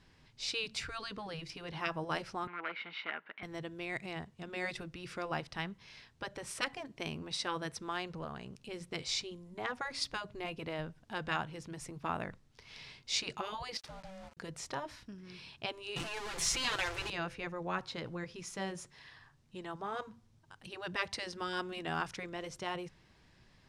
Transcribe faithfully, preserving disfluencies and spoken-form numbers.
She truly believed he would have a lifelong relationship and that a, mar- a marriage would be for a lifetime. But the second thing, Michelle, that's mind-blowing is that she never spoke negative about his missing father. She always told him good stuff. Mm-hmm. And you, you would see on our video, if you ever watch it, where he says, you know, Mom, he went back to his mom, you know, after he met his daddy.